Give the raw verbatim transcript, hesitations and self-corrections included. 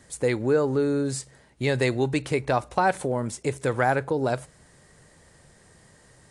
They will lose, you know, they will be kicked off platforms if the radical left